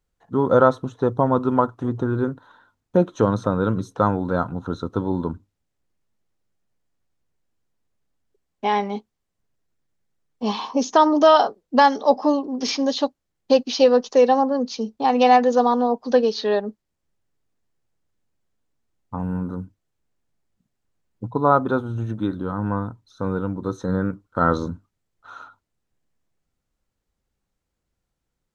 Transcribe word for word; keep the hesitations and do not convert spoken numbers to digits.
Bu Erasmus'ta yapamadığım aktivitelerin pek çoğunu sanırım İstanbul'da yapma fırsatı buldum. Yani eh, İstanbul'da ben okul dışında çok pek bir şey vakit ayıramadığım için yani genelde zamanımı okulda geçiriyorum. Anladım. Bu kulağa biraz üzücü geliyor ama sanırım bu da senin tarzın.